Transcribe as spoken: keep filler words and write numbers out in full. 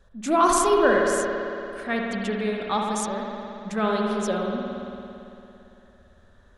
"Draw sabers!" cried the dragoon officer, drawing his own.